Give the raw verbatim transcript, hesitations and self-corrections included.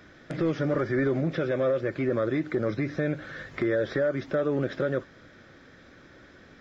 Todos hemos recibido muchas llamadas de aquí de Madrid que nos dicen que se ha avistado un extraño